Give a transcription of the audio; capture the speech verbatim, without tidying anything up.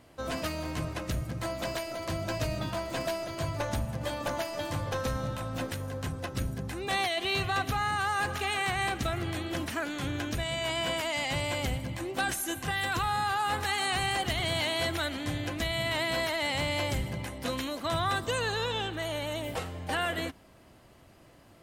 मेरी वफा के बंधन में बसते हो मेरे मन में, तुम हो दिल में धड़